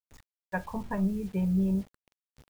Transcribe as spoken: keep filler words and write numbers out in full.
la Compagnie des mines